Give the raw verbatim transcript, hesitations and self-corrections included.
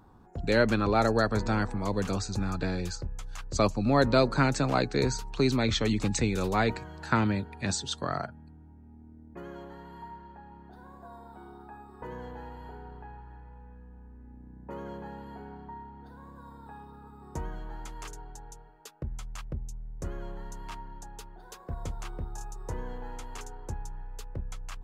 There have been a lot of rappers dying from overdoses nowadays. So for more dope content like this, please make sure you continue to like, comment, and subscribe.